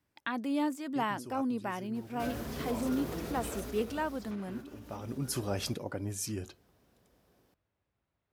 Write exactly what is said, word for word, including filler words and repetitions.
आदैया जेब्ला गावनि बारिनिफ्राय थाइजौनि थुख्रासे बेग लाबोदोंमोन, waren unzureichend organisiert.